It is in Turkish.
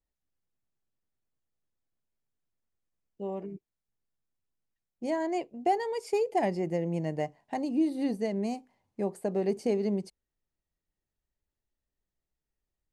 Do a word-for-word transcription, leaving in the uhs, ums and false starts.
Doğru. Yani ben ama şeyi tercih ederim yine de. Hani yüz yüze mi yoksa böyle çevrim içi.